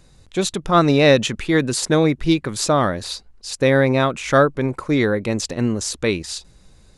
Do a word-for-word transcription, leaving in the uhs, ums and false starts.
Just upon the edge appeared the snowy peak of Saris, staring out sharp and clear against endless space.